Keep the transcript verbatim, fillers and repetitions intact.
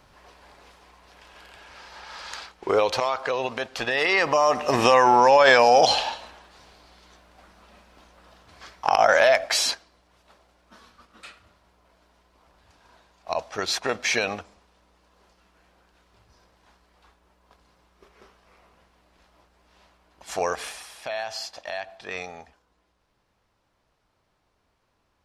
We'll talk a little bit today about the Royal R X, a prescription for fast-acting